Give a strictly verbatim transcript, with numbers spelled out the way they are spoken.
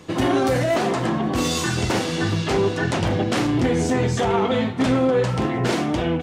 This is how we do it.